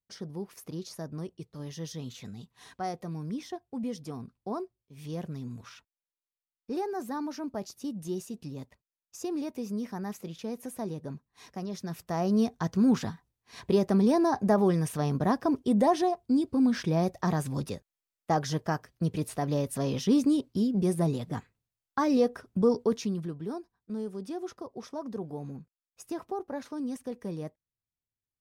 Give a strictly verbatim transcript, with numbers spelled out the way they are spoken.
двух встреч с одной и той же женщиной. Поэтому Миша убежден, он верный муж. Лена замужем почти десять лет. Семь лет из них она встречается с Олегом. Конечно, втайне от мужа. При этом Лена довольна своим браком и даже не помышляет о разводе. Так же, как не представляет своей жизни и без Олега. Олег был очень влюблен, но его девушка ушла к другому. С тех пор прошло несколько лет.